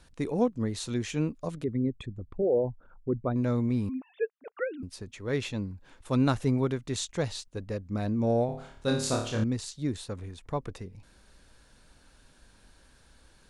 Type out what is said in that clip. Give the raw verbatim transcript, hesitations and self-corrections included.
The ordinary solution of giving it to the poor would by no means fit the present situation, for nothing would have distressed the dead man more than such a misuse of his property.